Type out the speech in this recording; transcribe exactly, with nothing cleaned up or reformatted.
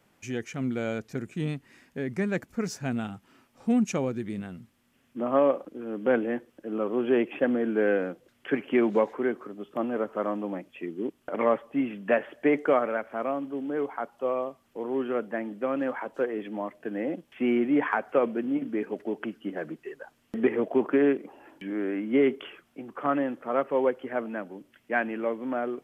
یەکشەم لە تورکی gelek pirs hene hûn çawa dibînin Niha belê li rojê yekşemê li Türkiye û Bakurê Kurdistanê referandumek çêbû rastî ji destpêka referandumê û heta roja dengdanê û heta êjmartinê sêrî heta binî bêhiqûqî hebî têde bêhiqûqî yek imkanên tarafa wekî hev nebû yani lazim el